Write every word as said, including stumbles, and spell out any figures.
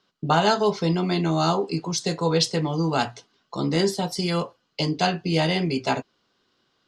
Badago fenomeno hau ikusteko beste modu bat: kondentsazio entalpiaren bitartez.